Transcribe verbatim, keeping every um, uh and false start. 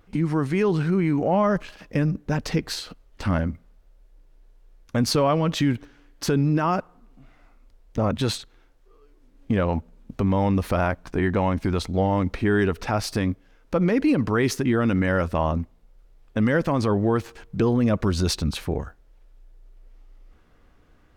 You've revealed who you are, and that takes time. And so I want you to not, not just, you know, bemoan the fact that you're going through this long period of testing, but maybe embrace that you're in a marathon, and marathons are worth building up resistance for.